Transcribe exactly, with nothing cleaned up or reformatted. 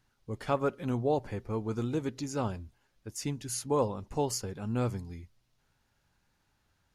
were covered in a wallpaper with a livid design that seemed to swirl and pulsate unnervingly.